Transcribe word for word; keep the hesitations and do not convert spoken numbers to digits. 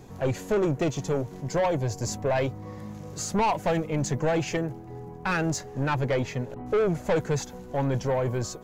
a fully digital driver's display, smartphone integration and navigation, all focused on the driver's